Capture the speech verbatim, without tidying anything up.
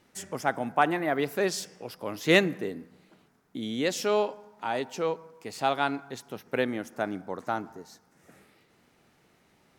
os acompañan y a veces os consienten. Y eso ha hecho que salgan estos premios tan importantes.